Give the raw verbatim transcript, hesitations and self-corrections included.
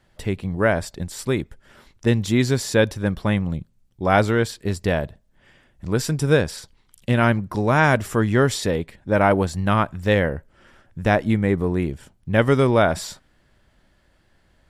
taking rest in sleep. Then Jesus said to them plainly, Lazarus is dead. And listen to this. And I'm glad for your sake that I was not there, that you may believe. Nevertheless,